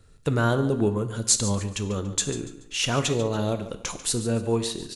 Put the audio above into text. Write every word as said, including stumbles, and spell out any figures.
The man and the woman had started to run too, shouting aloud at the tops of their voices.